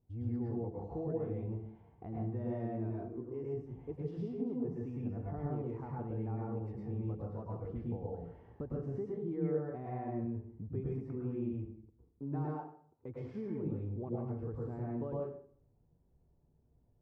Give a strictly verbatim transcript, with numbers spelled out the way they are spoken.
usual recording, and then it's, it's the beginning of the season. Apparently it's happening not only to me, but to other people. But to sit here and basically not extremely one hundred percent, but